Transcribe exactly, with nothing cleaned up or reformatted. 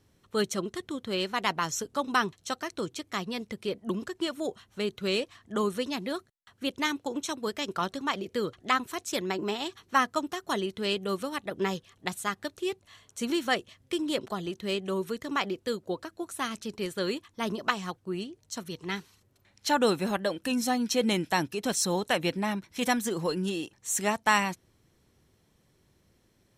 vừa chống thất thu thuế và đảm bảo sự công bằng cho các tổ chức cá nhân thực hiện đúng các nghĩa vụ về thuế đối với nhà nước. Việt Nam cũng trong bối cảnh có thương mại điện tử đang phát triển mạnh mẽ và công tác quản lý thuế đối với hoạt động này đặt ra cấp thiết. Chính vì vậy, kinh nghiệm quản lý thuế đối với thương mại điện tử của các quốc gia trên thế giới là những bài học quý cho Việt Nam. Trao đổi về hoạt động kinh doanh trên nền tảng kỹ thuật số tại Việt Nam khi tham dự hội nghị ét giê a tê a